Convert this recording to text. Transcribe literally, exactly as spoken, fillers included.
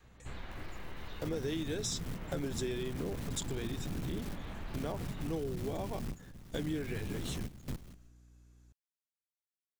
Ama d ayla-s am Lezzayer-inu d teqbaylit-nni neɣ n uɣewwaɣ am yir lehlak.